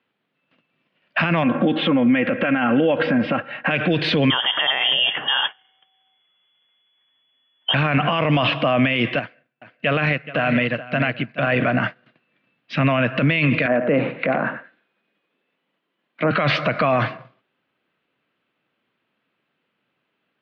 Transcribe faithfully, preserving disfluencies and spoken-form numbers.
Hän on kutsunut meitä tänään luoksensa. Hän kutsuu meitä. Hän armahtaa meitä ja lähettää meidät tänäkin päivänä. Sanoin, että menkää ja tehkää. Rakastakaa.